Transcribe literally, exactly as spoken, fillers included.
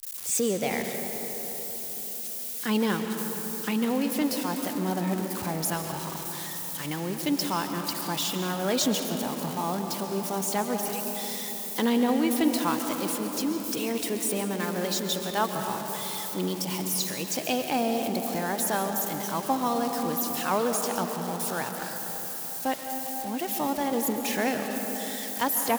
See you there. I know. I know we've been taught that motherhood requires alcohol. I know we've been taught not to question our relationship with alcohol until we've lost everything. And I know we've been taught that if we do dare to examine our relationship with alcohol, we need to head straight to A A and declare ourselves an alcoholic who is powerless to alcohol forever. But what if all that isn't true? That's definitely